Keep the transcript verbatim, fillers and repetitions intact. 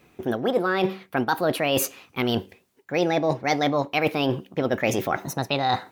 from the weeded line from Buffalo Trace. I mean, green label, red label, everything people go crazy for. This must be the